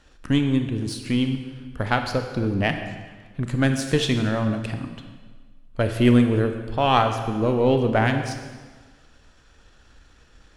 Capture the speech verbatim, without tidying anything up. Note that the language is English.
bringing into the stream, perhaps up to the neck, and commence fishing on her own account. By feeling with her paws below all the banks,